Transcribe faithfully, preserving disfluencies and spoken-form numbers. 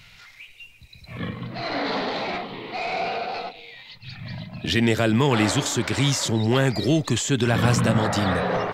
Généralement, les ours gris sont moins gros que ceux de la race d'Amandine.